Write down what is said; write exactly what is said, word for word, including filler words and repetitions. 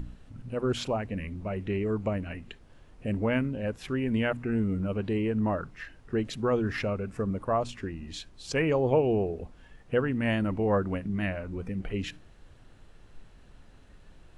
never slackening by day or by night. And when, at three in the afternoon of a day in March, Drake's brothers shouted from the cross trees, "Sail ho!" every man aboard went mad with impatience.